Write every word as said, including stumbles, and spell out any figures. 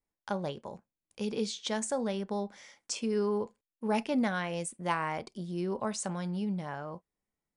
a label. It is just a label to recognize that you or someone you know